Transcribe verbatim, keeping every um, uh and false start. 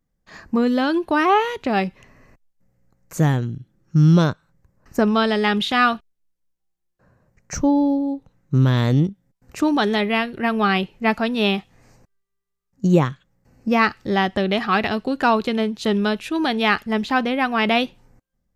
Mưa lớn quá trời. 怎么 怎么 là làm sao? 出门 出门 là ra, ra ngoài, ra khỏi nhà. Dạ Dạ là từ để hỏi đặt ở cuối câu, cho nên 怎么出门 dạ, làm sao để ra ngoài đây?